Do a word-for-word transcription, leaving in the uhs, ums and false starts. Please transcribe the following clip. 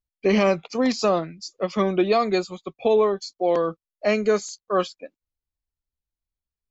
They had three sons, of whom the youngest was the polar explorer Angus Erskine.